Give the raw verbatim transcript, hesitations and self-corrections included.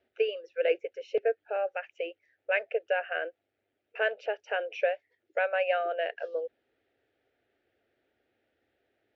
themes related to Shiva Parvati, Lankadahan, Panchatantra, Ramayana, among